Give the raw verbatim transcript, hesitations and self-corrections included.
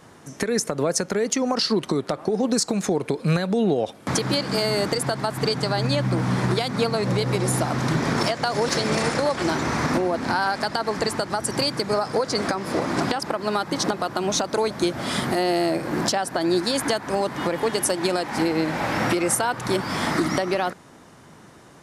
триста двадцять третьою маршруткою такого дискомфорту не було. Тепер триста двадцять третьего нету, я делаю две пересадки. Это очень неудобно. Вот. А когда был триста двадцать третий, было очень комфортно. Сейчас проблематично, потому что тройки э, часто не ездят, вот, приходится делать э, пересадки и добираться.